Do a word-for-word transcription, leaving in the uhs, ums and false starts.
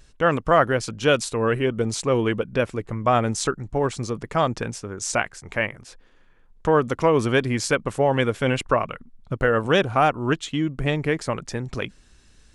During the progress of Judd's story, he had been slowly but deftly combining certain portions of the contents of his sacks and cans. Toward the close of it, he set before me the finished product, a pair of red-hot, rich-hued pancakes on a tin plate.